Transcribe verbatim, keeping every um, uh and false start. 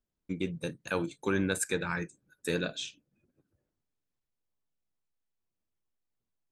جدا قوي، كل الناس كده عادي، ما تقلقش.